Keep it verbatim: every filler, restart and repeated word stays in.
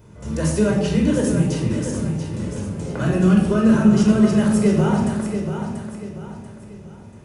Dass du ein klügeres Mädchen bist. Meine neuen Freunde haben dich neulich nachts gewarnt.